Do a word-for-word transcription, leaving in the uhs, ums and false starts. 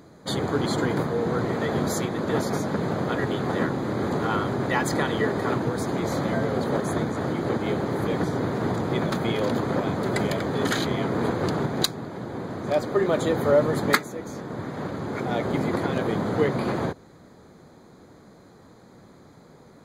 Actually pretty straightforward, and then you'll see the discs underneath there. Um, that's kind of your kind of worst case scenario as far as things that you could be able to fix in the field uh, if you have a disc jam. So that's pretty much it for Everest Basics. Uh, gives you kind of a quick